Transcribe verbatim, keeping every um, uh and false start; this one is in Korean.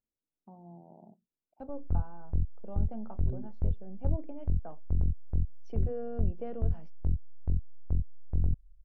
어, 해볼까. 그런 생각도 음, 사실은 해보긴 했어. 지금 이대로 다시